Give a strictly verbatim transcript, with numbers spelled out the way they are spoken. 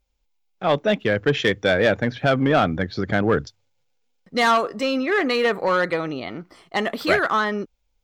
Oh, thank you. I appreciate that. Yeah, thanks for having me on. Thanks for the kind words. Now, Dane, you're a native Oregonian, and here right. on